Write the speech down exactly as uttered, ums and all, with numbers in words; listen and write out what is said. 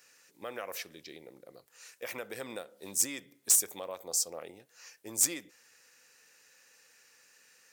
ما بنعرف شو اللي جاينا من الأمام. إحنا بهمنا نزيد استثماراتنا الصناعية، نزيد